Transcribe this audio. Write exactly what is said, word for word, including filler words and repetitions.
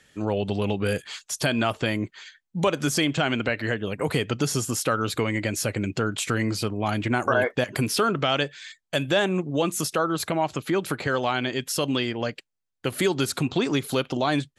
and rolled a little bit. It's ten nothing. But at the same time, in the back of your head, you're like, okay, but this is the starters going against second and third strings of the lines. You're not really right. that concerned about it. And then once the starters come off the field for Carolina, it's suddenly like the field is completely flipped. The lines